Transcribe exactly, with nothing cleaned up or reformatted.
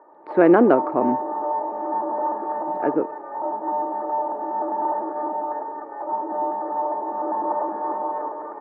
zueinander kommen. Also